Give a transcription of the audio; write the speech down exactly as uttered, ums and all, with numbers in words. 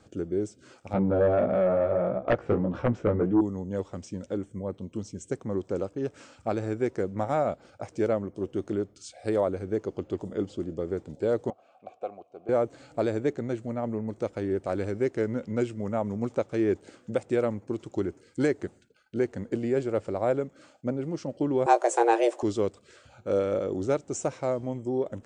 لاباس. عندنا أكثر من خمسة مليون ومئة وخمسين ألف مواطن تونسي استكملوا التلقيح. على هذاك مع احترام البروتوكولات الصحية، وعلى هذاك قلت لكم البسوا لبافات نتاعكم، نحترموا التباعد. على هذاك نجموا نعملوا الملتقيات، على هذاك نجموا نعملوا ملتقيات باحترام البروتوكولات. لكن لكن اللي يجرى في العالم ما نجموش نقولوا هكا سنغيف كوزوتر. آه وزارة الصحة منذ أن